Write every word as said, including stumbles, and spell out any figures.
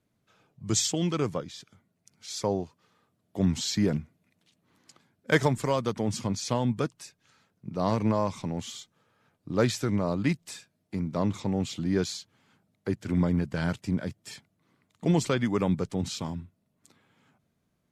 besondere wyse sal kom seën. Ek gaan vra dat ons gaan saam bid, daarna gaan ons luister na 'n lied, en dan gaan ons lees uit Romeine dertien uit. Kom ons lei die oor, dan bid ons saam.